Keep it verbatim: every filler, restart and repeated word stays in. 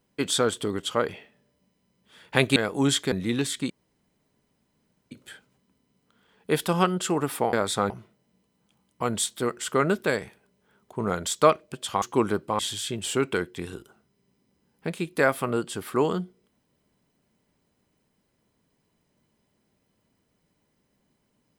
et så et stykke træ. Han gik med at udskære en lille skib. Efterhånden tog det for sig, og en skønne dag kunne han stolt betragte skulle det bare sin sødygtighed. Han gik derfor ned til floden,